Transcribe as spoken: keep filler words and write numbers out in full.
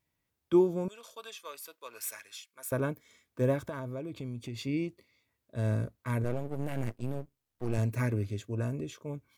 دومی رو خودش وایساد بالا سرش. مثلا درخت اولو که میکشید اردلان گفت نه نه اینو بلندتر بکش، بلندش کن.